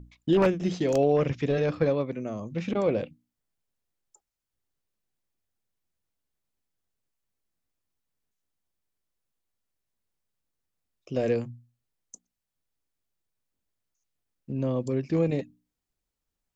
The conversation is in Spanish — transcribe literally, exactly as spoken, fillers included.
Y igual dije, oh, respirar debajo del agua, pero no, prefiero volar. Claro. No, por último, en el-